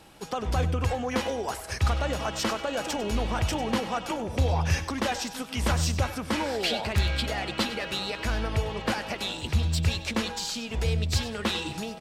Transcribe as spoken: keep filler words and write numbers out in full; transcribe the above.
歌るタイトル思いを追わす片や八片や蝶の葉蝶の葉同胞繰り出し突き差し出すフロー光きらりきらびやかな物語導く道しるべ道のり